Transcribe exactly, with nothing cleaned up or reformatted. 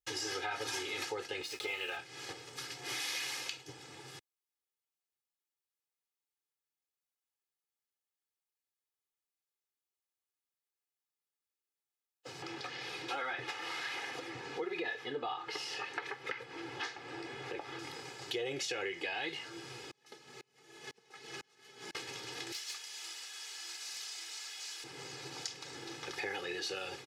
This is what happens when you import things to Canada. All right. What do we got in the box? The Getting Started Guide. Apparently this uh,